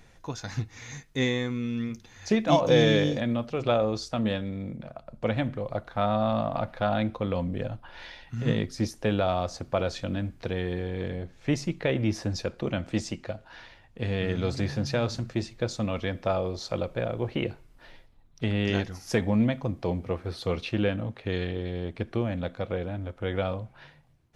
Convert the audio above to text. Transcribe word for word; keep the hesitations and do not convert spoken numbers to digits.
cosa. Eh, Sí, no, y, eh, y- en otros lados también, por ejemplo, acá, acá en Colombia Ujú. eh, existe la separación entre física y licenciatura en física. Eh, los licenciados Mm, en física son orientados a la pedagogía. Eh, claro. según me contó un profesor chileno que, que tuve en la carrera, en el pregrado,